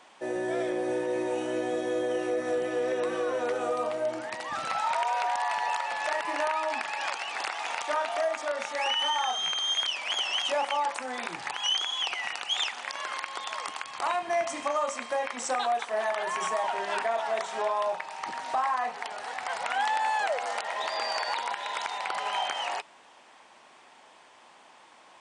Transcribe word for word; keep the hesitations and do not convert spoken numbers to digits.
Jeff Autry. I'm Nancy Pelosi. Thank you so much for having us this afternoon. God bless you all. Bye.